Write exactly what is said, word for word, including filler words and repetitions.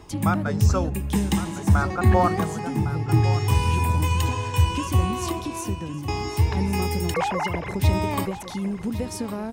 Mát đánh sâu, màng carbone. Que c'est la mission qu'il se donne. À nous maintenant de choisir la prochaine découverte qui nous bouleversera.